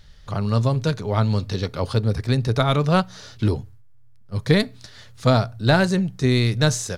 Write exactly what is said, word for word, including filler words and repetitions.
عن منظمتك وعن منتجك أو خدمتك اللي أنت تعرضها له. أوكي، فلازم تنسق